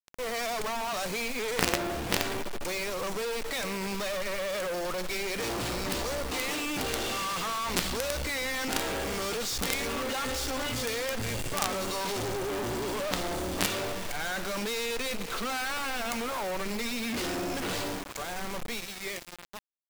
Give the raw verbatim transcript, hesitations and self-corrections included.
While I hear it, well, I'm working there, ought to get it working, uh-huh, I'm working, but it's still got so very far to go. I committed crime, Lord, I need crime of being